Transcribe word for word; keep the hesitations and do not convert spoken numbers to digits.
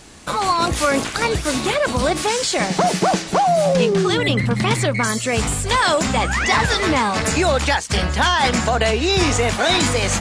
Come along for an unforgettable adventure, including Professor Von Drake's snow that doesn't melt. You're just in time for the easy freezes.